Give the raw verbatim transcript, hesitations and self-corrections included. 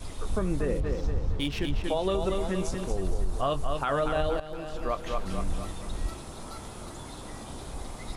From this, he should, he should follow, follow the principles of, of parallel construction.